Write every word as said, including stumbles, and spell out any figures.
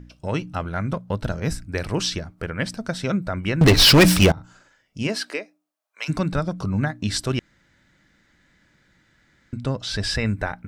Hoy hablando otra vez de Rusia, pero en esta ocasión también de Suecia. Y es que me he encontrado con una historia ciento sesenta